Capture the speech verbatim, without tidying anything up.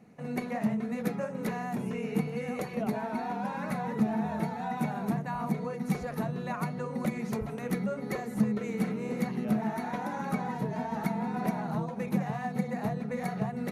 كأني بدون ناسي ما تعودش اخلي عدوي يشوفني بدون تسبيح او بكامل قلبي اغني